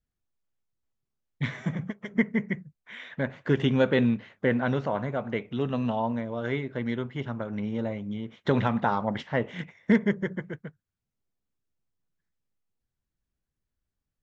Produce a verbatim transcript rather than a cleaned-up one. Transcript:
นะคือทิ้งไว้เป็นเป็นอนุสรณ์ให้กับเด็กรุ่นน้องๆไงว่าเฮ้ยเคยมีรุ่นพี่ทำแบบนี้อะไรอย่างนี้จงทำตามมันไม่ใช่